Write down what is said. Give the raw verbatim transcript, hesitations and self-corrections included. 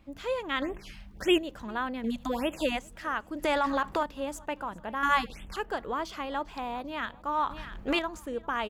ถ้าอย่างนั้นคลินิกของเราเนี่ยมีตัวให้เทสค่ะคุณเจลองรับตัวเทสไปก่อนก็ได้ถ้าเกิดว่าใช้แล้วแพ้เนี่ยก็ไม่ต้องซื้อไป